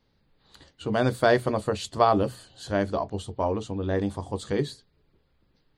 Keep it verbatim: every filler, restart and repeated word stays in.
Romeinen vijf vanaf vers twaalf schrijft de apostel Paulus onder leiding van Gods geest.